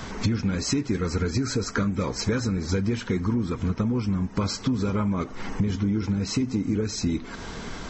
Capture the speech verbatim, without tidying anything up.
В Южной Осетии разразился скандал, связанный с задержкой грузов на таможенном посту Зарамак между Южной Осетией и Россией.